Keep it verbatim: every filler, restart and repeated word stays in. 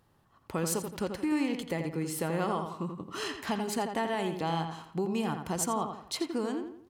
벌써부터 토요일 기다리고 있어요. 간호사 딸아이가 몸이 아파서 최근